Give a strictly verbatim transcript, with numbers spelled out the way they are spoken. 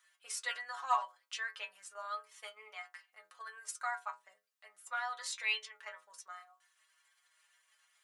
He stood in the hall, jerking his long, thin neck and pulling the scarf off it, and smiled a strange and pitiful smile.